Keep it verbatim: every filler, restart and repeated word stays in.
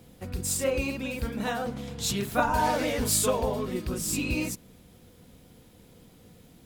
That could save me from hell. She had fire in her soul. It was easy.